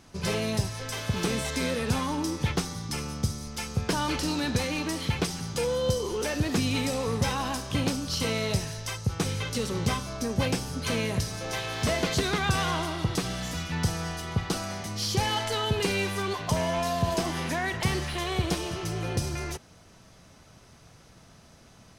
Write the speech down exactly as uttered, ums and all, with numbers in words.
Yeah, let's get it on. Come to me, baby. Ooh, let me be your rocking chair. Just rock me way from here. Let your arms shelter me from all hurt and pain.